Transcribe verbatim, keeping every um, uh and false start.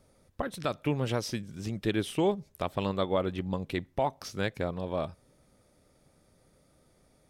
Parte da turma já se desinteressou, tá falando agora de monkeypox, né, que é a nova